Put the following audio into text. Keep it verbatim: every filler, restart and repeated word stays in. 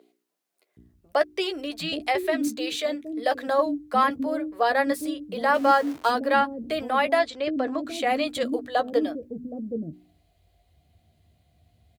बत्ती निजी F M station Lucknow, Kanpur, Varanasi, Allahabad, Agra ते नोएडा जनेह् प्रमुख शैह्‌रें च उपलब्ध न।